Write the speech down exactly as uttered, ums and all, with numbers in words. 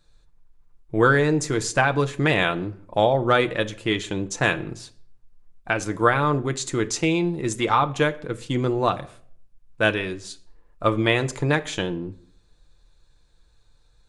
Wherein to establish man all right education tends, as the ground which to attain is the object of human life, that is, of man's connection